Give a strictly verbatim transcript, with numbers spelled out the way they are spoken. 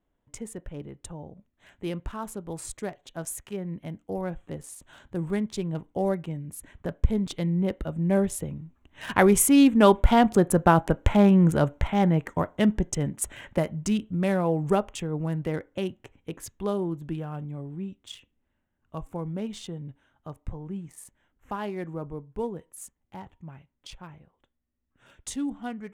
anticipated toll, the impossible stretch of skin and orifice, the wrenching of organs, the pinch and nip of nursing. I received no pamphlets about the pangs of panic or impotence, that deep marrow rupture when their ache explodes beyond your reach. A formation of police fired rubber bullets at my child. Two hundred